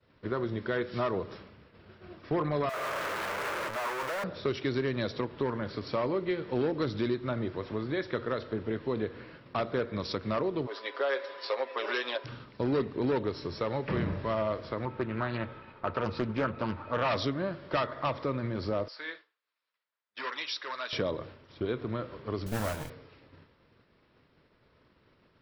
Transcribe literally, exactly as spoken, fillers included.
Когда возникает народ. Формула народа с точки зрения структурной социологии логос делить на мифос. Вот здесь как раз при переходе от этноса к народу возникает само появление логоса, само, само понимание о трансцендентном разуме как автономизации диурнического начала. Все это мы разбиваем.